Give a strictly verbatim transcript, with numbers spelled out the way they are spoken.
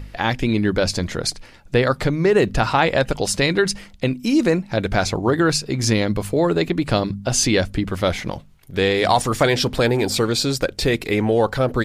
acting in your best interest. They are committed to high ethical standards and even had to pass a rigorous exam before they could become a C F P professional. They offer financial planning and services that take a more comprehensive